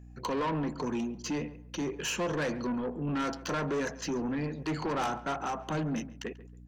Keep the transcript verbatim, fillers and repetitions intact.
colonne corinzie che sorreggono una trabeazione decorata a palmette.